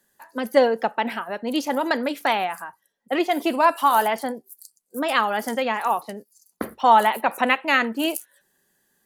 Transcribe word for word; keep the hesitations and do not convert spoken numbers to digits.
มาเจอกับปัญหาแบบนี้ดิฉันว่ามันไม่แฟร์ค่ะแล้วดิฉันคิดว่าพอแล้วฉันไม่เอาแล้วฉันจะย้ายออกฉันพอแล้วกับพนักงานที่